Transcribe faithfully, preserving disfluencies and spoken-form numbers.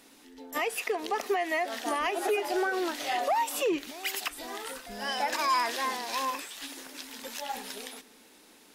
Aşkım bak bana. Vasi. Vasi.